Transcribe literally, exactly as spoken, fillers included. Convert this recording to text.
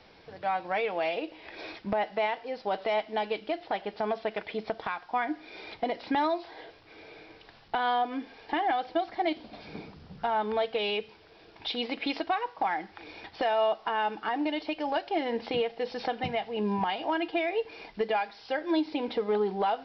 the dog right away, but that is what that nugget gets like. It's almost like a piece of popcorn, and it smells, um, I don't know, it smells kind of um, like a cheesy piece of popcorn. So um, I'm going to take a look and see if this is something that we might want to carry. The dogs certainly seem to really love